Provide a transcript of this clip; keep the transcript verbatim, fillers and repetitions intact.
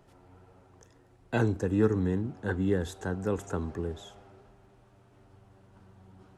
Anteriorment havia estat dels Templers.